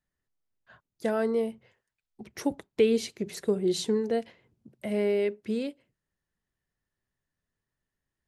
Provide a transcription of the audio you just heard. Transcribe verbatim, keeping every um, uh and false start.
Yani, bu çok değişik bir psikoloji. Şimdi, eee, bir